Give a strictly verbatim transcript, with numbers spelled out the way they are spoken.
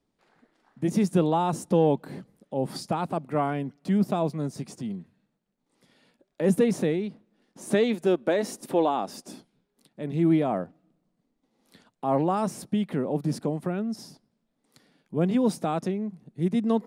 This is the last talk of Startup Grind two thousand sixteen. As they say, save the best for last. And here we are. Our last speaker of this conference, when he was starting, he did not